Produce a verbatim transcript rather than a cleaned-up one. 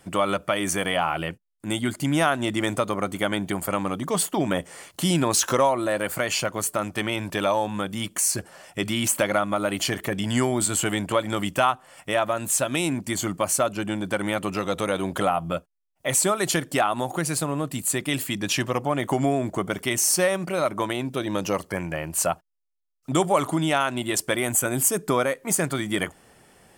al paese reale. Negli ultimi anni è diventato praticamente un fenomeno di costume. Chi non scrolla e refrescia costantemente la home di X e di Instagram alla ricerca di news su eventuali novità e avanzamenti sul passaggio di un determinato giocatore ad un club? E se non le cerchiamo, queste sono notizie che il feed ci propone comunque, perché è sempre l'argomento di maggior tendenza. Dopo alcuni anni di esperienza nel settore, mi sento di dire: